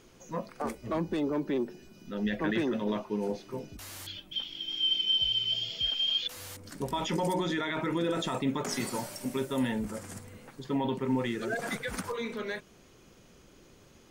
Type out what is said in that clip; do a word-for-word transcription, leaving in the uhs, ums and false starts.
No. Un ping, un ping. Non mia Califa non la conosco. Lo faccio proprio così, raga, per voi della chat, impazzito, completamente. Questo è un modo per morire.